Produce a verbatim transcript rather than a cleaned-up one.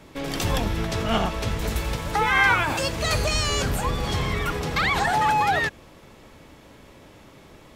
Dikkat et!